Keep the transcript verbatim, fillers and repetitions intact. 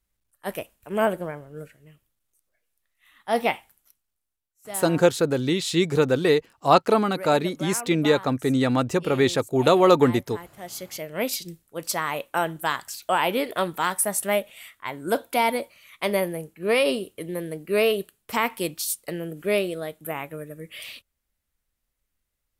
Okay, I'm not looking around my nose right now. Okay. So, ಸಂಘರ್ಷದಲ್ಲಿ ಶೀಘ್ರದಲ್ಲೇ ಆಕ್ರಮಣಕಾರಿ East India ಕಂಪನಿಯ ಮಧ್ಯಪ್ರವೇಶ ಕೂಡ ಒಳಗೊಂಡಿತು. Which I unboxed, or I didn't unbox last night. I looked at it, and then the gray, and then the gray package, and then the gray like bag or whatever.